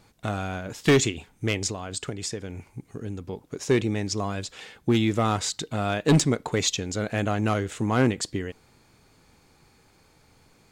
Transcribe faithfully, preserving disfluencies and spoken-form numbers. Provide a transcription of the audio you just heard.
uh, thirty men's lives, twenty-seven are in the book, but thirty men's lives where you've asked uh, intimate questions, and, and I know from my own experience